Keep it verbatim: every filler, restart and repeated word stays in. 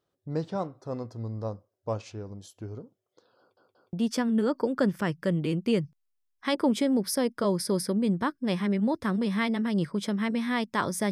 mekan tanıtımından başlayalım istiyorum. Đi chăng nữa cũng cần phải cần đến tiền. Hãy cùng chuyên mục soi cầu xổ số miền Bắc ngày hai mươi mốt tháng mười hai năm hai nghìn không trăm hai mươi hai tạo ra